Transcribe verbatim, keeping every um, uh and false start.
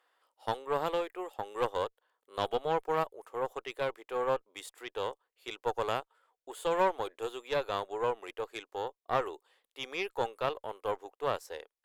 সংগ্ৰহালয়টোৰ সংগ্ৰহত নৱমৰ পৰা ওঠৰ শতিকাৰ ভিতৰত বিস্তৃত শিল্পকলা, ওচৰৰ মধ্যযুগীয় গাওঁবোৰৰ মৃৎশিল্প আৰু তিমিৰ কংকাল অন্তৰ্ভুক্ত আছে।